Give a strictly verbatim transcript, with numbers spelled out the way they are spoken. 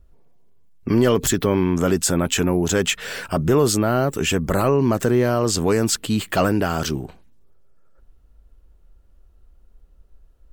Měl přitom velice nadšenou řeč a bylo znát, že bral materiál z vojenských kalendářů.